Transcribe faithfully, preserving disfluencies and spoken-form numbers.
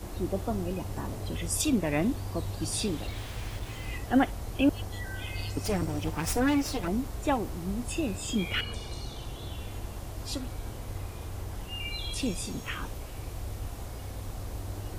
体都分为两大类，就是信的人和不信的人。那么因为有这样的一句话，神爱世人，叫一切信他，是不是？一切信他。